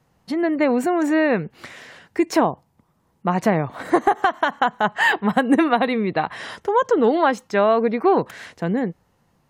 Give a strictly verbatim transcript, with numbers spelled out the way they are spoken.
맛있는데 웃음 웃음. 그쵸? 맞아요. 맞는 말입니다. 토마토 너무 맛있죠. 그리고 저는